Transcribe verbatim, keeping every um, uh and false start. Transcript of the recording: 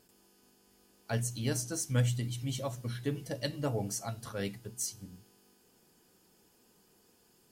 Als erstes möchte ich mich auf bestimmte Änderungsanträge beziehen.